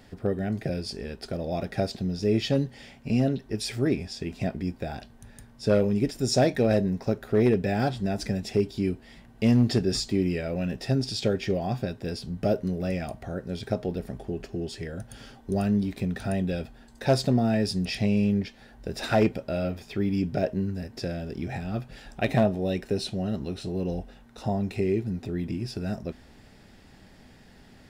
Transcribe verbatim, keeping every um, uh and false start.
program because it's got a lot of customization and it's free, so you can't beat that. So when you get to the site, go ahead and click create a badge, and that's going to take you into the studio, and it tends to start you off at this button layout part. There's a couple of different cool tools here. One, you can kind of customize and change the type of three D button that uh, that you have. I kind of like this one. It looks a little concave in three D, so that looks